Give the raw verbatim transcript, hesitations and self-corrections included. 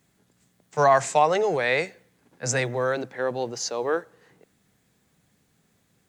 For our falling away, as they were in the parable of the sower,